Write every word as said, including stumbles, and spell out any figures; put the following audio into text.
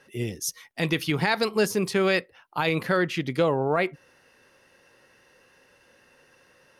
is. And if you haven't listened to it, I encourage you to go right